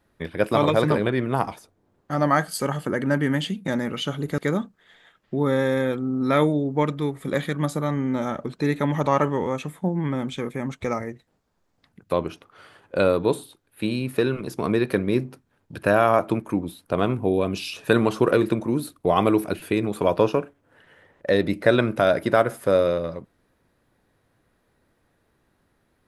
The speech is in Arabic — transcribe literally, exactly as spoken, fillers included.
يعني الحاجات اللي انا هقولها خلاص لك انا الاجنبي منها احسن. انا معاك الصراحه في الاجنبي ماشي، يعني رشح لي كده كده. ولو برضو في الاخر مثلا قلت لي كام واحد عربي واشوفهم مش هيبقى فيها مشكله عادي. طب قشطة. آه بص، في فيلم اسمه امريكان ميد بتاع توم كروز، تمام؟ هو مش فيلم مشهور قوي لتوم كروز، هو عمله في ألفين وسبعتاشر. آه بيتكلم، انت اكيد عارف آه